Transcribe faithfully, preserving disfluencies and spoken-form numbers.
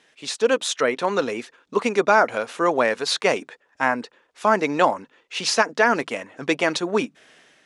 She stood up straight on the leaf, looking about her for a way of escape, and, finding none, she sat down again and began to weep.